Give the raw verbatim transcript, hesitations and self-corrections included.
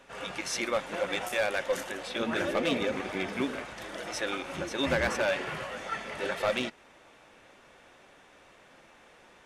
y que sirva justamente a la contención de la familia, porque el club es el, la segunda casa de, de la familia.